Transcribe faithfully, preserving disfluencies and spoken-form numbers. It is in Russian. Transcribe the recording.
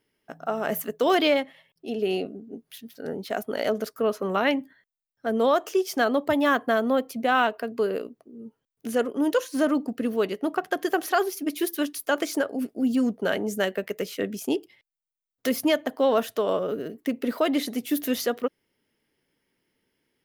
а, эсвэтория или, м, что-то несчастное Elder Scrolls Online. Оно отлично, оно понятно, оно тебя как бы, м, за ру ну, не то, что за руку приводит, но как-то ты там сразу себя чувствуешь достаточно у уютно. Не знаю, как это еще объяснить. То есть нет такого, что, э, ты приходишь и ты чувствуешь себя про